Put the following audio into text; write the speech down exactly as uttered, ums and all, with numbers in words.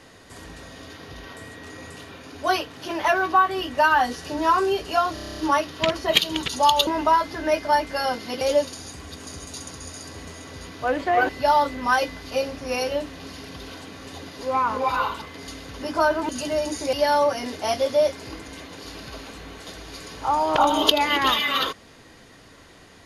Wait, can everybody, guys, can y'all mute y'all's mic for a second while I'm about to make like a video? What is it? Y'all's mic in creative. Wow. Wow. Because I'm getting video and edit it. Oh, oh yeah.